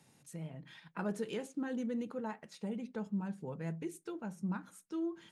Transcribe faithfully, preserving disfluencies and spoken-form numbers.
Erzählen. Aber zuerst mal, liebe Nicola, stell dich doch mal vor. Wer bist du? Was machst du?